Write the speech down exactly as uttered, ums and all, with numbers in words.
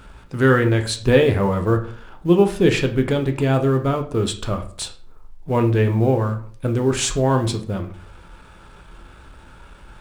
The very next day, however, little fish had begun to gather about those tufts. One day more, and there were swarms of them.